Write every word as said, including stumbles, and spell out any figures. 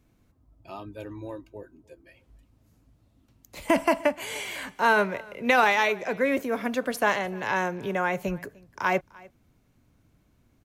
um, that are more important than me. um, no, I, I agree with you one hundred percent. And, um, you know, I think I